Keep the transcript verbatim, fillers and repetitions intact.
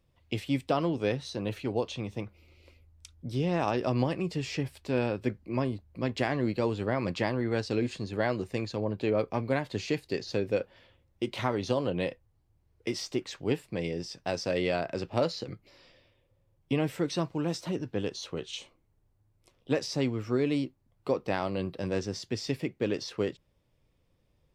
If you've done all this, and if you're watching, you think, yeah, I, I might need to shift uh, the my my January goals around, my January resolutions around, the things I want to do. I, I'm going to have to shift it so that it carries on and it it sticks with me as as a uh, as a person. You know, for example, let's take the billet switch. Let's say we've really got down and, and there's a specific billet switch